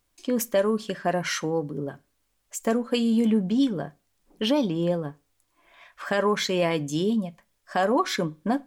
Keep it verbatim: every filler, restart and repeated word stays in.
И у старухи хорошо было. Старуха ее любила, жалела. В хорошее оденет, хорошим